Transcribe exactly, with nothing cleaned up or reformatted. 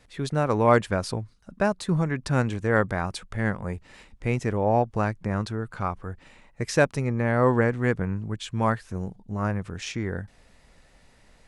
She was not a large vessel, about two hundred tons or thereabouts apparently, painted all black down to her copper, excepting a narrow red ribbon which marked the line of her sheer.